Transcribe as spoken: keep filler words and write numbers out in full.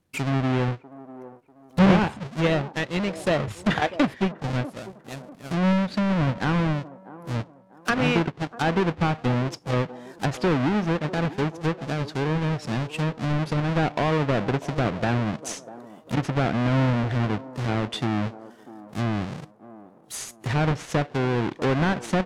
media. Yeah, yeah, in excess. I can speak for myself. Yeah, yeah. You know what I'm saying? Like, I don't. I mean, I do the, I do the pop-ins, but I still use it. I got a Facebook, I got a Twitter, I got a Snapchat. You know what I'm saying? I got all of that, but it's about balance. It's about knowing how to how to um how to separate or not separate.